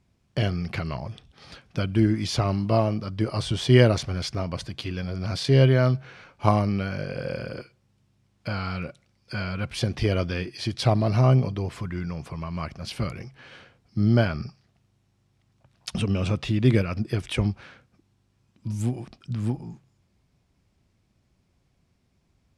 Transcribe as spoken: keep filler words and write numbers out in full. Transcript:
en kanal. Där du i samband, att du associeras med den snabbaste killen i den här serien. Han eh, är eh, representerade i sitt sammanhang och då får du någon form av marknadsföring. Men som jag sa tidigare, att eftersom v- v-